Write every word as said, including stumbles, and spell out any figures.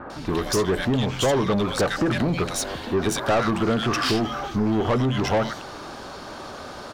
que você ouve aqui no solo da música Perguntas, executado durante o show no Hollywood Rock